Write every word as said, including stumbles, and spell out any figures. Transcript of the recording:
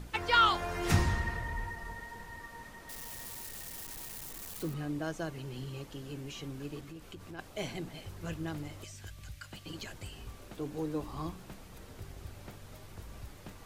तुम्हें अंदाजा भी नहीं है कि ये मिशन मेरे लिए कितना अहम है, वरना मैं इस हद तक कभी नहीं जाती। तो बोलो हाँ